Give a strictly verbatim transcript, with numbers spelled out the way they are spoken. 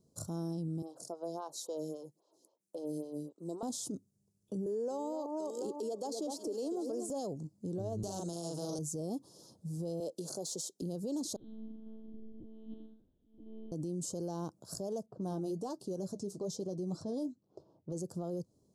עם חברה שממש לא, היא ידעה שיש טילים, אבל זהו, היא לא ידעה מעבר לזה, והיא חשש, היא הבינה שהילדים שלה חלק מהמידע, כי היא הולכת לפגוש ילדים אחרים, וזה כבר יותר